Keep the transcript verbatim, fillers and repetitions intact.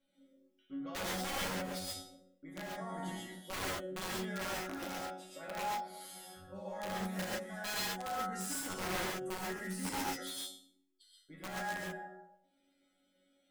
We've had orgies, we're right up, or we've had harvests of our years. We've had